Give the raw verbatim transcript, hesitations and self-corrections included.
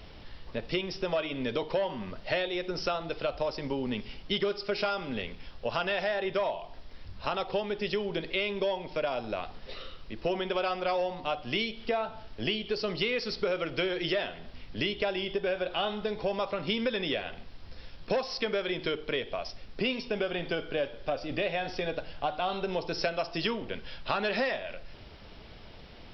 När pingsten var inne, då kom härlighetens ande för att ta sin boning i Guds församling. Och han är här idag. Han har kommit till jorden en gång för alla. Vi påminner varandra om att lika lite som Jesus behöver dö igen, lika lite behöver anden komma från himmelen igen. Påsken behöver inte upprepas. Pingsten behöver inte upprepas i det hänseendet att anden måste sändas till jorden. Han är här.